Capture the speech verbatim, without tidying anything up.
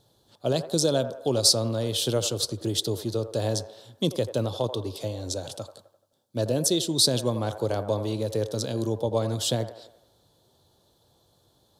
A legközelebb Olasz Anna és Rasovszky Kristóf jutott ehhez, mindketten a hatodik helyen zártak. Medencés úszásban már korábban véget ért az Európa-bajnokság,